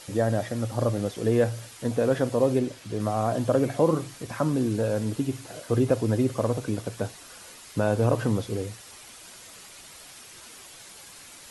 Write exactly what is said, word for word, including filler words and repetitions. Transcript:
يعني عشان نتهرب من المسؤوليه. انت يا باشا انت راجل، مع انت راجل حر، اتحمل آه، نتيجه حريتك ونتيجه قراراتك اللي خدتها، ما تهربش من المسؤوليه.